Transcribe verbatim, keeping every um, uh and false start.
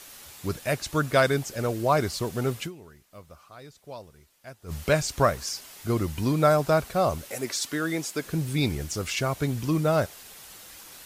with expert guidance and a wide assortment of jewelry of the highest quality at the best price. Go to Blue Nile dot com and experience the convenience of shopping Blue Nile.